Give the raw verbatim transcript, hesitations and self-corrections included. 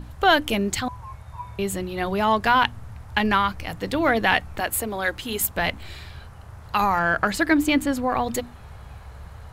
book and tell and you know we all got a knock at the door, that that similar piece, but our our circumstances were all different.